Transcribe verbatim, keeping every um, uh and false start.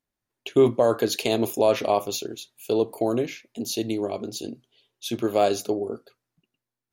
Two of Barca's camouflage officers, Philip Cornish and Sidney Robinson, supervised the work.